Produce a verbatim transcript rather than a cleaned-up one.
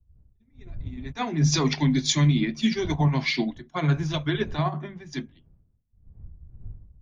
Il-mira hi li dawn iż-żewġ kundizzjonijiet jiġu rikonoxxuti bħala diżabilità inviżibbli.